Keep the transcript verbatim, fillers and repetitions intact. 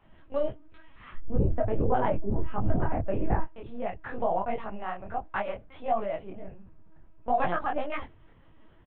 มึงมึงจะไปรู้อะไรกูทำตั้งหลายปีแล้วไอ้ที่คือบอกว่าไปทำงานมันก็ไปเที่ยวเลยอาทิตย์นึงบอกไปทำคอนเทนต์ไง